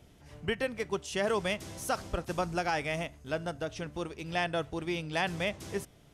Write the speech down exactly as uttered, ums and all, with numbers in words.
Britain के कुछ शहरों में सख्त प्रतिबंध लगाए गए हैं। लंदन, दक्षिण पूर्व इंग्लैंड और पूर्वी इंग्लैंड में इस